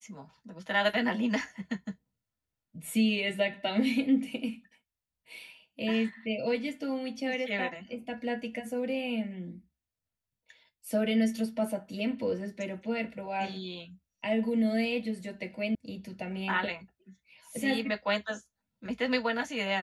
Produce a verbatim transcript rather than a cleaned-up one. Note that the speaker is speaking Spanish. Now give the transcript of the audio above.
Le gusta la adrenalina. Sí, exactamente. Este, oye, estuvo muy Qué chévere esta, chévere. esta plática sobre, mm, sobre nuestros pasatiempos. Espero poder probar Sí, alguno de ellos. Yo te cuento y tú también vale. cuéntame. O sea, es Sí, que me cuentas. Me diste muy buenas ideas.